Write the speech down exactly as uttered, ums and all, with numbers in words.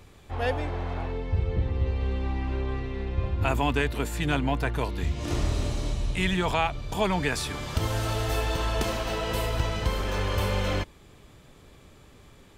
Maybe. Avant d'être finalement accordé, il y aura prolongation.